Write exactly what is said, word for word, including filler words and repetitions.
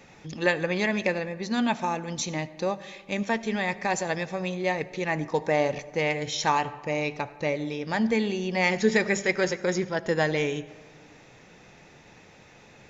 La, la migliore amica della mia bisnonna fa l'uncinetto e infatti noi a casa, la mia famiglia è piena di coperte, sciarpe, cappelli, mantelline, tutte queste cose così fatte da lei.